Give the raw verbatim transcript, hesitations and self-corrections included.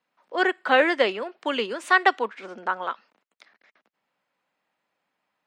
ஒரு கழுதையும் புலியும் சண்டை போட்டுட்டு இருந்தாங்களாம்.